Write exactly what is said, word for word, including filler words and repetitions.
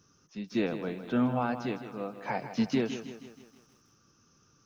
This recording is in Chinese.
棘芥为真花介科凯棘芥属。